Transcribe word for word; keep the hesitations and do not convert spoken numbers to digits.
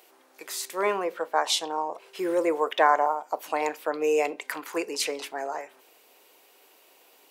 Extremely professional. He really worked out a, a plan for me and completely changed my life.